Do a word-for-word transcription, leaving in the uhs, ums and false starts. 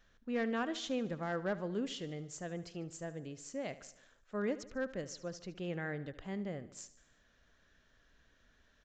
We are not ashamed of our revolution in seventeen seventy-six, for its purpose was to gain our independence.